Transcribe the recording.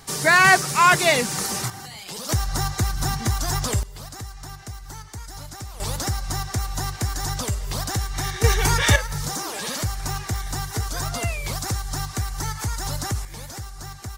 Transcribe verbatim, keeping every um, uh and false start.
Grab August.